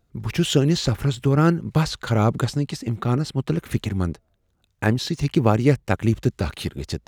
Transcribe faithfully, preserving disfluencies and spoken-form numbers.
بہٕ چھس سٲنس سفرس دوران بس خراب گژھنہٕ کس امکانس متعلق فکر مند ، امہ سۭتۍ ہیٚکہ واریاہ تکلیف تہٕ تاخیر گژھتھ۔